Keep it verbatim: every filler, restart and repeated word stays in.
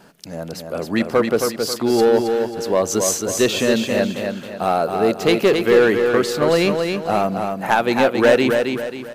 and a, a repurposed school, as well as this edition, and, and uh, they take it very personally, um, having it ready